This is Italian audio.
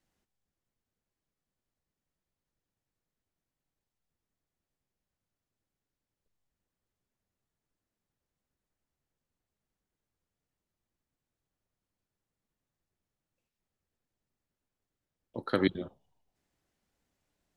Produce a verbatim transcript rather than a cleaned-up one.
Ho capito.